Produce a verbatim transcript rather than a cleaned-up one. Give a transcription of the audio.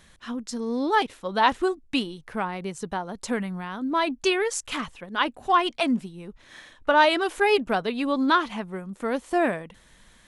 "How delightful that will be!" cried Isabella, turning round. "My dearest Catherine, I quite envy you. But I am afraid, brother, you will not have room for a third."